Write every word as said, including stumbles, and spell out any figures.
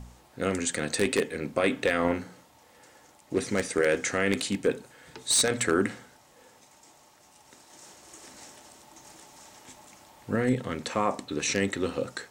Now I'm just going to take it and bite down with my thread, trying to keep it centered right on top of the shank of the hook.